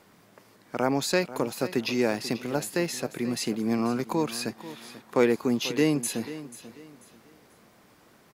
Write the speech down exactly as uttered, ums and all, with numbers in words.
Ramo secco, la strategia è sempre la stessa, prima si eliminano le corse, poi le coincidenze.